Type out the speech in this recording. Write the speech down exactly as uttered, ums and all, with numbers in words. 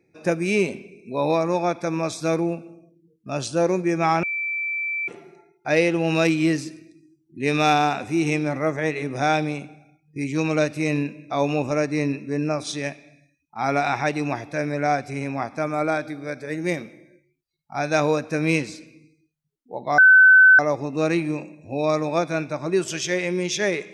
التبيين، وهو لغة مصدر مصدر بمعنى أي المميز لما فيه من رفع الإبهام في جملة أو مفرد بالنص على أحد محتملاته محتملات بفتح الميم، هذا هو التمييز. وقال الخضري هو لغة تخليص شيء من شيء